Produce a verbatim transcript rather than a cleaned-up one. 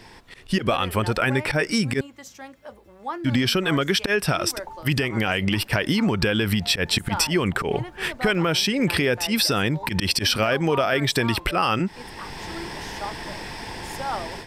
Hier beantwortet eine K I, die du dir schon immer gestellt hast. Wie denken eigentlich K I-Modelle wie ChatGPT und Co.? Können Maschinen kreativ sein, Gedichte schreiben oder eigenständig planen?